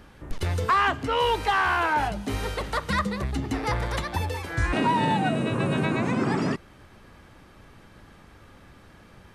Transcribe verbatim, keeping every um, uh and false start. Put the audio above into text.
¡Azúcar!